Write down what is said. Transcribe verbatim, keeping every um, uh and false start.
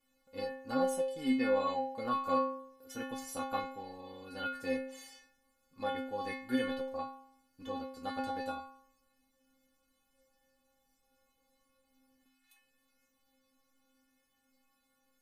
え、長崎では他なんか、それこそさ、観光じゃなくて、まあ旅行でグルメとか、どうだった？なんか食べた？